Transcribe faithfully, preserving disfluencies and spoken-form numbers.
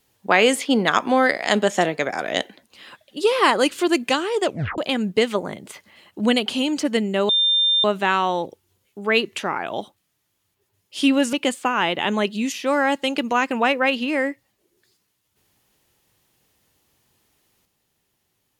Why is he not more empathetic about it? Yeah, like for the guy that was ambivalent when it came to the Noah Val rape trial, he was like aside. I'm like, you sure are thinking black and white right here.